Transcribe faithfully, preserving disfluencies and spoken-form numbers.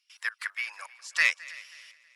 There could be no mistake.